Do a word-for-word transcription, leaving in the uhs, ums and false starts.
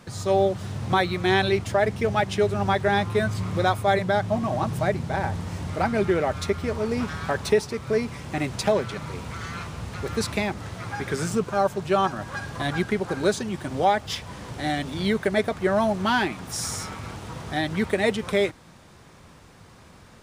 Soul my humanity, try to kill my children or my grandkids without fighting back? Oh no, I'm fighting back. But I'm going to do it articulately, artistically, and intelligently with this camera, because this is a powerful genre. And you people can listen, you can watch, and you can make up your own minds. And you can educate.